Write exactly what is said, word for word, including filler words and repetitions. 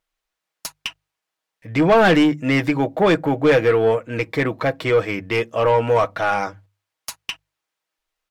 Diwali nĩ thigũkũ ĩkũngũyagĩrwo nĩ kĩruka kĩa ũhĩndĩ oro mwaka.